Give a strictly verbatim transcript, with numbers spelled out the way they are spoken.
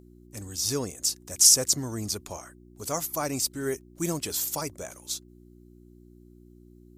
and resilience that sets Marines apart. With our fighting spirit, we don't just fight battles,